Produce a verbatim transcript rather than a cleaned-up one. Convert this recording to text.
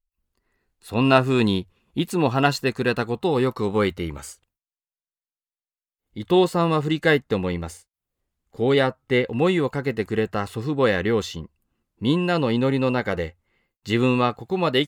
そんな風にいつも話してくれたことをよく覚えています。伊藤さんは振り返って思います。こうやって思いをかけてくれた祖父母や両親、みんなの祈りの中で、自分はここまで生